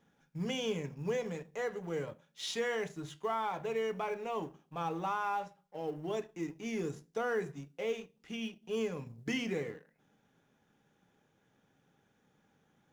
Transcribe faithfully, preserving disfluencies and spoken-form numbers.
Men, women, everywhere. Share, subscribe. Let everybody know my lives are what it is. Thursday, eight p m Be there.